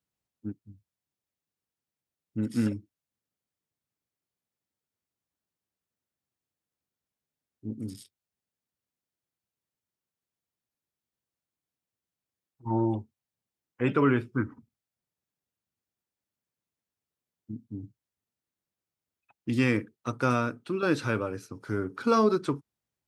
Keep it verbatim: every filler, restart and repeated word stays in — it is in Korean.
음음. 음음. 음음. 어. 에이더블유에스. 음음. 이게 아까 좀 전에 잘 말했어. 그 클라우드 쪽